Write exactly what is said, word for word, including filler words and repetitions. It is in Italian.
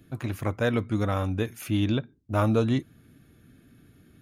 anche il fratello più grande, Phil, dandogli